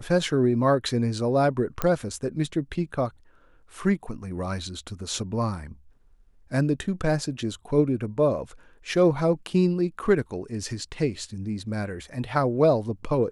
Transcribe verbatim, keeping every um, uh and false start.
Professor remarks in his elaborate preface that Mister Peacock frequently rises to the sublime, and the two passages quoted above show how keenly critical is his taste in these matters and how well the poet